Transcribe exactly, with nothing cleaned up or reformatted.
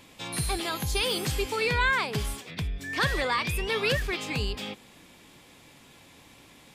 And they'll change before your eyes. Come relax in the Reef Retreat.